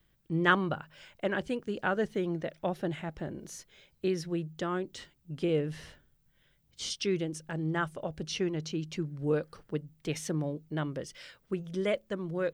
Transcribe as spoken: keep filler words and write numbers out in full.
number. And I think the other thing that often happens is we don't give students enough opportunity to work with decimal numbers. We let them work